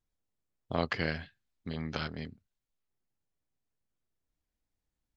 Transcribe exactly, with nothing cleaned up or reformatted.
OK，明白明白。